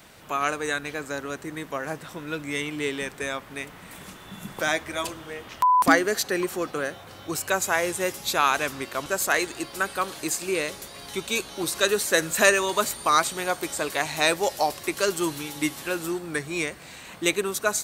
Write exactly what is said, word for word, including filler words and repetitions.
पहाड़ पे जाने का ज़रूरत ही नहीं पड़ा, तो हम लोग यहीं ले लेते हैं अपने बैकग्राउंड में। फाइव एक्स टेलीफोटो है, उसका साइज़ है चार एम बी का। उसका साइज़ इतना कम इसलिए है क्योंकि उसका जो सेंसर है वो बस पाँच मेगापिक्सल का है। वो ऑप्टिकल जूम ही, डिजिटल जूम नहीं है, लेकिन उसका